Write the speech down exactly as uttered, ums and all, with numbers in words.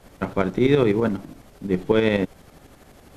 tras partido y bueno, después